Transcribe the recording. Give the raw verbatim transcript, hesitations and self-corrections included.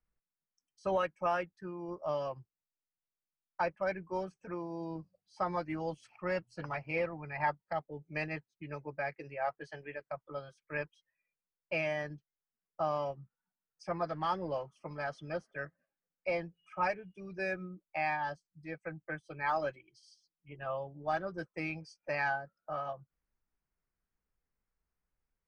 So I tried to, um, I try to go through some of the old scripts in my head when I have a couple of minutes, you know, go back in the office and read a couple of the scripts and um, some of the monologues from last semester, and try to do them as different personalities. You know, one of the things that um,